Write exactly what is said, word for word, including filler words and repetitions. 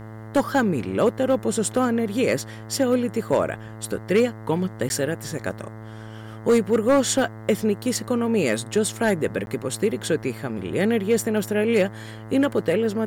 το χαμηλότερο ποσοστό ανεργίας σε όλη τη χώρα, στο τρία κόμμα τέσσερα τοις εκατό. Ο Υπουργός Εθνικής Οικονομίας, Josh Frydenberg, υποστήριξε ότι η χαμηλή ανεργία στην Αυστραλία είναι αποτέλεσμα